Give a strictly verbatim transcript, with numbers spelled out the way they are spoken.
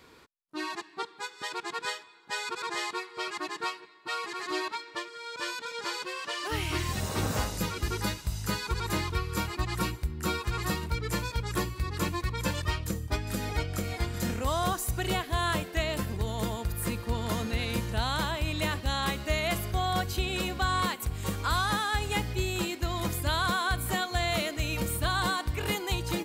Розпрягайте, хлопці, коней, та й лягайте спочивать, а я піду в сад зелений, в сад криничий.